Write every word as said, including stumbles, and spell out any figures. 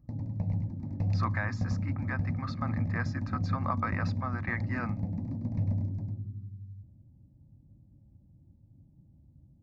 So geistesgegenwärtig muss man in der Situation aber erstmal reagieren.